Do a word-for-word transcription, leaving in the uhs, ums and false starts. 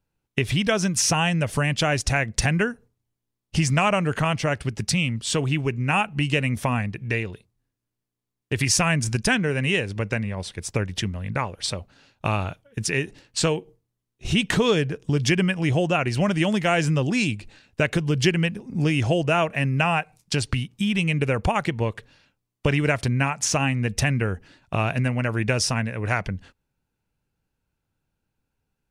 If he doesn't sign the franchise tag tender, he's not under contract with the team, so he would not be getting fined daily. If he signs the tender, then he is, but then he also gets thirty-two million dollars. So uh, it's it. So he could legitimately hold out. He's one of the only guys in the league that could legitimately hold out and not just be eating into their pocketbook, but he would have to not sign the tender, uh, and then whenever he does sign it, it would happen.